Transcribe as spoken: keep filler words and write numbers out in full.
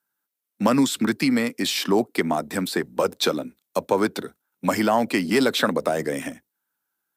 मनुस्मृति में इस श्लोक के माध्यम से बदचलन, अपवित्र महिलाओं के ये लक्षण बताए गए हैं।